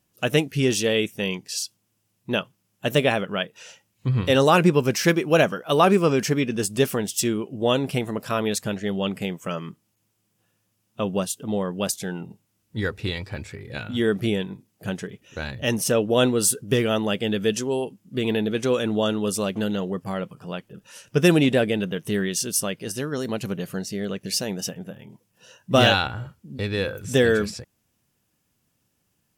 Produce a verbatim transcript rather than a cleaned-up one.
I think Piaget thinks, no, I think I have it right. Mm-hmm. And a lot of people have attributed, whatever, a lot of people have attributed this difference to one came from a communist country and one came from a West, a more Western European country, yeah. European country. Right. And so one was big on like individual, being an individual, and one was like, no, no, we're part of a collective. But then when you dug into their theories, it's like, is there really much of a difference here? Like they're saying the same thing. But yeah, it is. They're,